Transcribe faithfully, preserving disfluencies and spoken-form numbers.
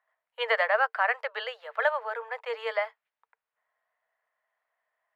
இந்த தடவை current bill எவ்வளவு வரும்னு தெரியல.